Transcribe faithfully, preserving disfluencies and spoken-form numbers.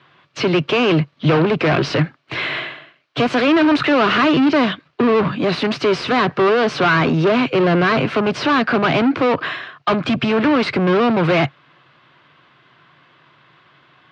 til legal lovliggørelse. Katarina, hun skriver, hej Ida. Uh, jeg synes, det er svært både at svare ja eller nej, for mit svar kommer an på, om de biologiske mødre må være